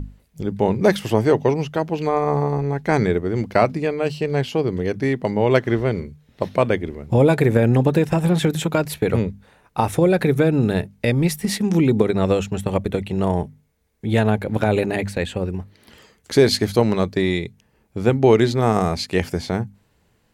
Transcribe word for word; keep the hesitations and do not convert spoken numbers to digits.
Λοιπόν, εντάξει, προσπαθεί ο κόσμος κάπως να, να κάνει, ρε παιδί μου, κάτι για να έχει ένα εισόδημα. Γιατί είπαμε, όλα ακριβένουν. Τα πάντα ακριβένουν. Όλα ακριβένουν, οπότε θα ήθελα να σε ρωτήσω κάτι, Σπύρο. Mm. Αφού όλα ακριβένουν, εμείς τι συμβουλή μπορεί να δώσουμε στο αγαπητό κοινό για να βγάλει ένα έξτρα εισόδημα? Ξέρεις, σκεφτόμουν ότι δεν μπορείς να σκέφτεσαι